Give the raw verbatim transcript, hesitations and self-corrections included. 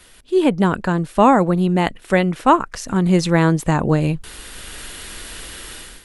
He had not gone far when he met Friend Fox on his rounds that way.